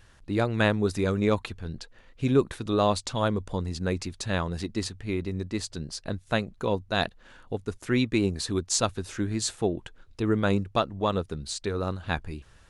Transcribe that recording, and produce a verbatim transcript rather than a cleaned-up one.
The young man was the only occupant. He looked for the last time upon his native town as it disappeared in the distance, and thanked God that, of the three beings who had suffered through his fault, there remained but one of them still unhappy.